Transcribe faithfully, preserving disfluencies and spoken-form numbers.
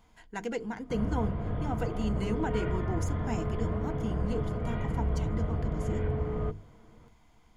là cái bệnh mãn tính rồi. Nhưng mà vậy thì nếu mà để bồi bổ sức khỏe cái đường hô hấp thì liệu chúng ta có phòng tránh được không thưa bác sĩ?